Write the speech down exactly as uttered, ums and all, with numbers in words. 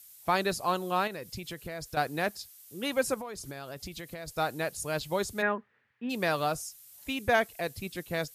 Find us online at teacher cast dot net. Leave us a voicemail at teacher cast dot net slash voicemail. Email us feedback at teacher cast